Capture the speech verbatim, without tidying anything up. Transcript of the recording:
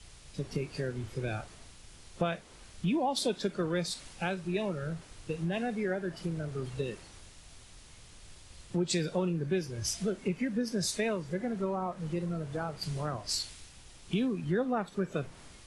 to take care of you for that. But you also took a risk as the owner that none of your other team members did, which is owning the business. Look, if your business fails, they're going to go out and get another job somewhere else. You, you're left with a